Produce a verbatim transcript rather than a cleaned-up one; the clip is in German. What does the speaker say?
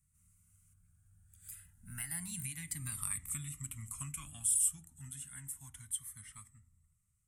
Melanie wedelte bereitwillig mit dem Kontoauszug, um sich einen Vorteil zu verschaffen.